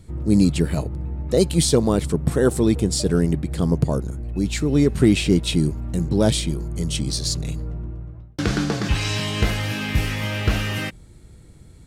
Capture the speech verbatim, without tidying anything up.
We need your help. Thank you so much for prayerfully considering to become a partner. We truly appreciate you and bless you in Jesus' name.